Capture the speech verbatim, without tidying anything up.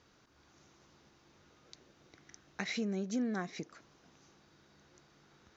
афина иди нафиг